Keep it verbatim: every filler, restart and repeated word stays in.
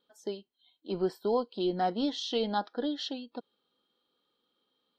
и высокие, нависшие над крышей